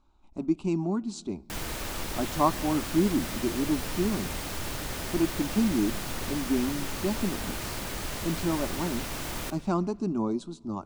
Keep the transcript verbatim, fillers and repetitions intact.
and became more distinct. I talked more freely to get rid of feeling, but it continued and gained definiteness, until at length I found that the noise was not